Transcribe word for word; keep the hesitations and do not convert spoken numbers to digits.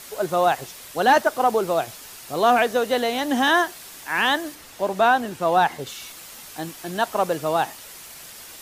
الفواحش ولا تقربوا الفواحش. فالله عز وجل ينهى عن قربان الفواحش، أن نقرب الفواحش.